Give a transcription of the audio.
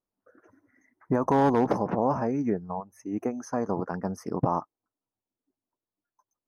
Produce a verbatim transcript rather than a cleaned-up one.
有個老婆婆喺元朗紫荊西路等緊小巴